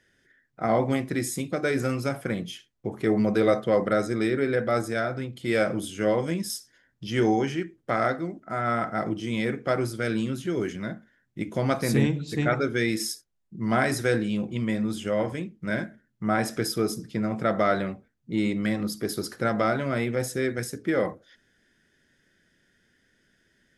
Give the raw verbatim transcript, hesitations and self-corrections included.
Algo entre cinco a dez anos à frente, porque o modelo atual brasileiro ele é baseado em que a- os jovens de hoje pagam a- a- o dinheiro para os velhinhos de hoje, né? E como a tendência Sim, é cada sim. vez mais velhinho e menos jovem, né? Mais pessoas que não trabalham e menos pessoas que trabalham, aí vai ser, vai ser pior.